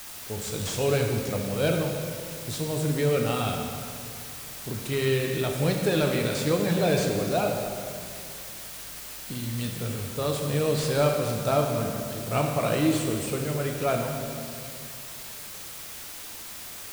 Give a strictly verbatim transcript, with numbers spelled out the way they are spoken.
por sensores ultramodernos, eso no sirvió de nada, porque la fuente de la migración es la desigualdad. Y mientras los Estados Unidos sea presentado como el, el gran paraíso, el sueño americano,